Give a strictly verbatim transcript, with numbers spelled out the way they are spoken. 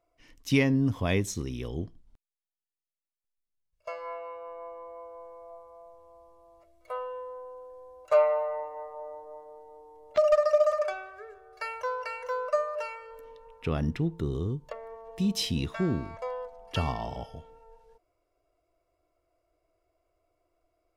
兼怀子由。转朱阁，低绮户，照。